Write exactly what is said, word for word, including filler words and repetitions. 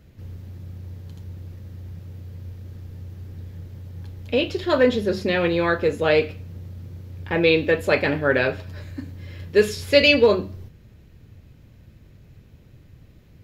eight to twelve inches of snow in New York is like, I mean, that's like unheard of. This city will